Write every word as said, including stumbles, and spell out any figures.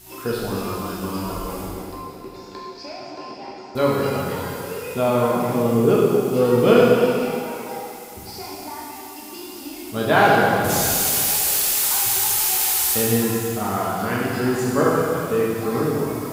Chris wanted to remind me. It's over. So, a little, little bit. My dad in his uh, ninety-three Suburban, big room.